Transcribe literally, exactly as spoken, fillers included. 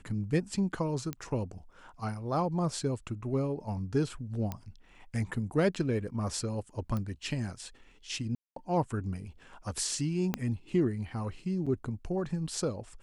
convincing cause of trouble, I allowed myself to dwell on this one, and congratulated myself upon the chance she now offered me of seeing and hearing how he would comport himself